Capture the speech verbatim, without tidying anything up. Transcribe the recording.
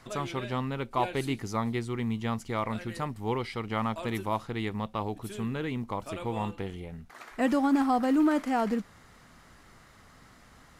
Շրջանները կապելիք Զանգեզուրի միջանցքի առնչությամբ որոշ շրջանակների վախերը եւ մտահոգությունները իմ կարծիքով անտեղի են։ Էրդողանը հավելում է, թե